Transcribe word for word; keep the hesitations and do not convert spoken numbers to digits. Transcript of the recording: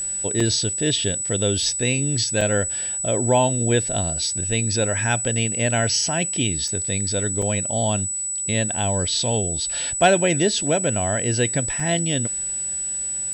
is sufficient for those things that are uh, wrong with us, the things that are happening in our psyches, the things that are going on in our souls. By the way, this webinar is a companion